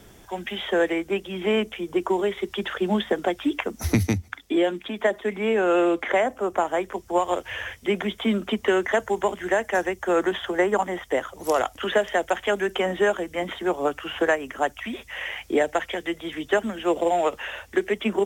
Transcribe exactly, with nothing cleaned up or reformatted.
qu'on puisse les déguiser et puis décorer ces petites frimousses sympathiques. Et un petit atelier euh, crêpes, pareil, pour pouvoir euh, déguster une petite euh, crêpe au bord du lac avec euh, le soleil, on espère. Voilà. Tout ça, c'est à partir de quinze heures et bien sûr, euh, tout cela est gratuit. Et à partir de dix-huit heures, nous aurons euh, le petit groupe